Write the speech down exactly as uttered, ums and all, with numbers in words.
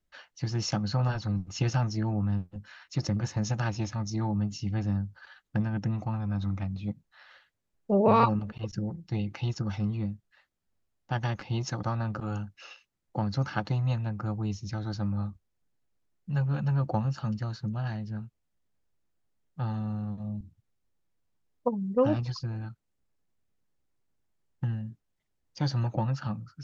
就是享受那种街上只有我们，就整个城市大街上只有我们几个人和那个灯光的那种感觉。然后哇，我们可以走，对，可以走很远，大概可以走到那个广州塔对面那个位置，叫做什么？那个那个广场叫什么来着？嗯，广州，反正就是嗯，叫什么广场？